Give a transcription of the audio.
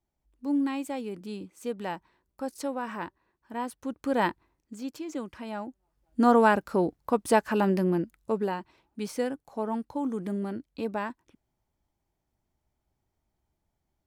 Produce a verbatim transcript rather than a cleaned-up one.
बुंनाय जायो दि जेब्ला कच्छवाहा राजपुतफोरा जिथि जौथाइयाव नरवारखौ कब्जा खालामदोंमोन, अब्ला बिसोर खरंखौ लुदोंमोन एबा